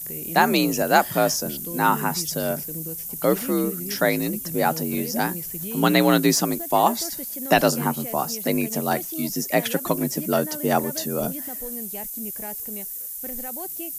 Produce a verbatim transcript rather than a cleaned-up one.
That means that that person now has to go through training to be able to use that. And when they want to do something fast, that doesn't happen fast. They need to like use this extra cognitive load to be able to uh,